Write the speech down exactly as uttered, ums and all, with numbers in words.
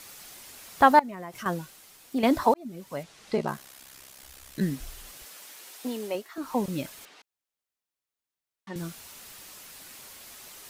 到外面来看了，你连头也没回，对吧？嗯，你没看后面，看呢？